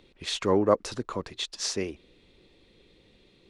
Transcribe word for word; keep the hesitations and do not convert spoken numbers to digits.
he strolled up to the cottage to see.